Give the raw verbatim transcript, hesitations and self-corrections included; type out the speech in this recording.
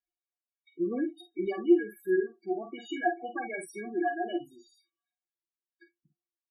Ruth ayant mis le feu pour empêcher la propagation de la maladie.